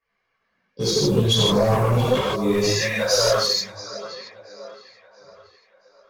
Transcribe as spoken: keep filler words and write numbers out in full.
Descubrir su amor, no puede sin casarse.